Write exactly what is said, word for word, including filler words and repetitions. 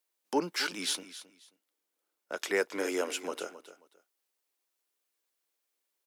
Bund schließen, erklärt Miriams Mutter.